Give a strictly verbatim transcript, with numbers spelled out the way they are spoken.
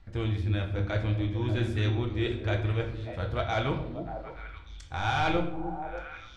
quatre-vingt-dix-neuf quatre-vingt-douze zéro deux quatre-vingts. Allô? Allô?